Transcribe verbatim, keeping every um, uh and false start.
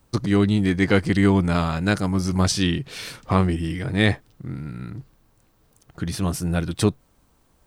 よにんで出かけるような仲睦ましいファミリーがね、うん、クリスマスになるとちょっ